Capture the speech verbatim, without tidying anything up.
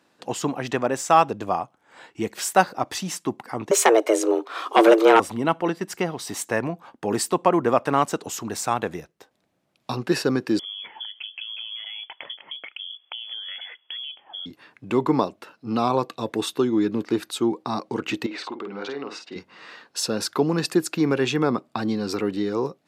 osm až devadesát dva, jak vztah a přístup k antisemitismu ovlivnila změna politického systému po listopadu devatenáct set osmdesát devět. Antisemitismus, dogmat, nálad a postojů jednotlivců a určitých skupin veřejnosti se s komunistickým režimem ani nezrodil,